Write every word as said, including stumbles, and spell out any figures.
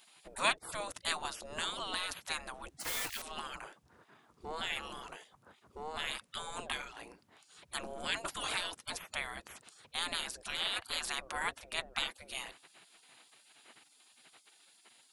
Good truth, it was no less than the return of Lorna. My Lorna, my own darling, in wonderful health and spirits, and as glad as a bird to get back again.